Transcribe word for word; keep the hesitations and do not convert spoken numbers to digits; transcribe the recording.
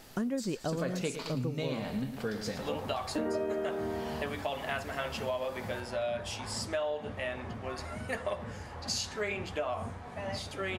Under the so elements if I take of the Nan, world. for example. Little dachshund. And we called an asthma hound Chihuahua because uh, she smelled and was, you know, just a strange dog. Strange.